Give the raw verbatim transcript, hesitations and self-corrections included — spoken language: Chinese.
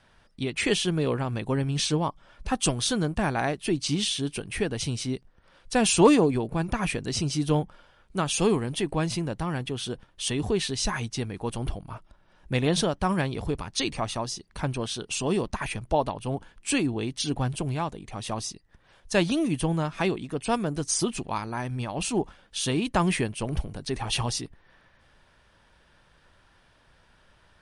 也确实没有让美国人民失望，它总是能带来最及时准确的信息。在所有有关大选的信息中，那所有人最关心的当然就是谁会是下一届美国总统嘛。美联社当然也会把这条消息看作是所有大选报道中最为至关重要的一条消息。在英语中呢，还有一个专门的词组啊，来描述谁当选总统的这条消息。